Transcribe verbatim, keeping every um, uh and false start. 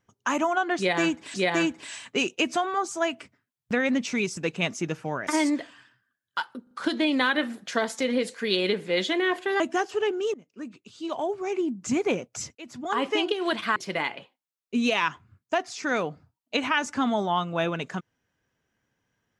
I don't understand. Yeah, they, yeah. They, they, it's almost like they're in the trees so they can't see the forest. And uh, could they not have trusted his creative vision after that? Like, that's what I mean. Like, he already did it. It's one I thing. I think it would have today. Yeah, that's true. It has come a long way when it comes